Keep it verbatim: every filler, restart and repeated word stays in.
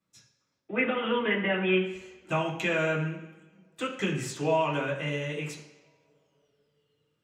Oui, bonjour, Maître Bernier. Donc, euh, toute qu'une histoire là, est